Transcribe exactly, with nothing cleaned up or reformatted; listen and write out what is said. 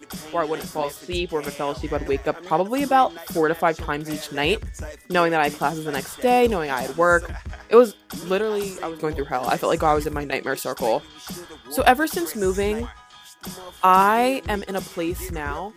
or I wouldn't fall asleep, or if I fell asleep, I'd wake up probably about four to five times each night, knowing that I had classes the next day, knowing I had work. It was literally, I was going through hell. I felt like I was in my nightmare circle. So ever since moving, I am in a place now